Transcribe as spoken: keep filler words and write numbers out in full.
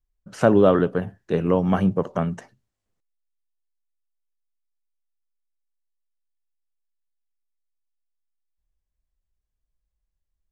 saludable, pues, que es lo más importante.